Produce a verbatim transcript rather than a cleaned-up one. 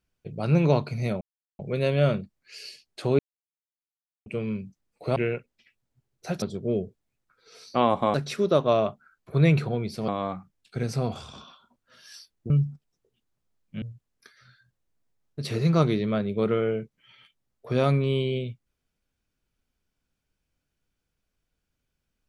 맞는 것 같긴 해요. 왜냐면 저희 좀 고양이를 살짝 가지고 어허. 키우다가 보낸 경험이 있어가지고 어. 그래서 음, 음. 제 생각이지만 이거를 고양이